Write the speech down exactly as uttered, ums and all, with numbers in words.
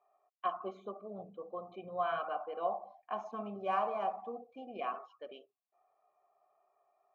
A questo punto continuava però a somigliare a tutti gli altri.